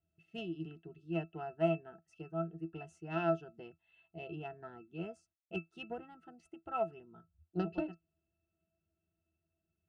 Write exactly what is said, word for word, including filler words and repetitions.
η λειτουργία του αδένα, σχεδόν διπλασιάζονται ε, οι ανάγκες, εκεί μπορεί να εμφανιστεί πρόβλημα. Με ποια...